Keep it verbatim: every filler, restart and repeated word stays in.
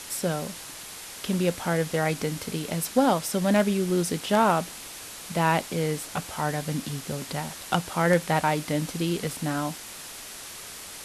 So it can be a part of their identity as well. So whenever you lose a job, that is a part of an ego death. A part of that identity is now